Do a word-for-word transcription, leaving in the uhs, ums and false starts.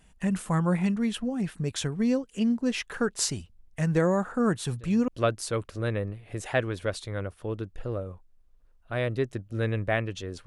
And Farmer Henry's wife makes a real English curtsy, and there are herds of beautiful blood-soaked linen. His head was resting on a folded pillow. I undid the linen bandages.